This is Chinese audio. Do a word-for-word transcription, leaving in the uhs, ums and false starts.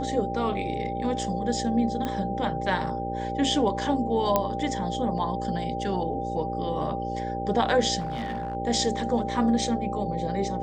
是有道理耶，因为宠物的生命真的很短暂啊。就是我看过最长寿的猫，可能也就活个不到二十年，但是它跟我它们的生命跟我们人类相比。